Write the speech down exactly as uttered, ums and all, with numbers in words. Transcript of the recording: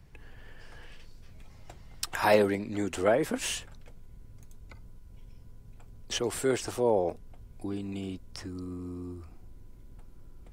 hiring new drivers. So first of all we need to